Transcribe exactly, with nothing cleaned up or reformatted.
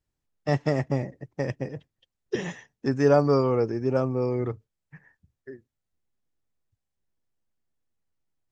Estoy tirando duro, estoy tirando duro.